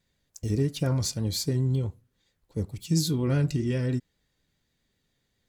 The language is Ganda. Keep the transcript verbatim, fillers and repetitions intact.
Era ekyamusanyusa ennyo kwe kukizuula nti lyali